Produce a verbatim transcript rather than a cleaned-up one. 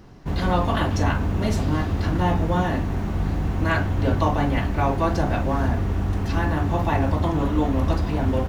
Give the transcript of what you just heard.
ทางเราก็อาจจะไม่สามารถทำได้เพราะว่านะเดี๋ยวต่อไปเนี่ยเราก็จะแบบว่าค่าน้ำค่าไฟเราก็ต้องลดลงแล้วก็จะพยายามลด